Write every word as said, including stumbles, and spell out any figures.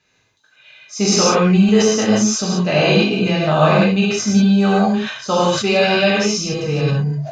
Sie sollen mindestens zum Teil in der neuen Mixminion-Software realisiert werden.